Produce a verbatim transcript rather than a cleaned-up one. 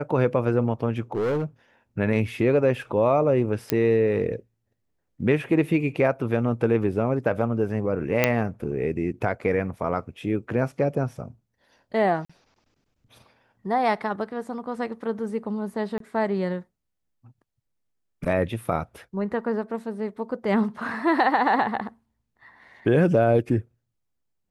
correr para fazer um montão de coisa. O neném chega da escola e você, mesmo que ele fique quieto vendo na televisão, ele tá vendo um desenho barulhento, ele tá querendo falar contigo. Criança quer atenção. É. Né? E acaba que você não consegue produzir como você achou que faria, né? É, de fato. Muita coisa pra fazer em pouco tempo. Verdade.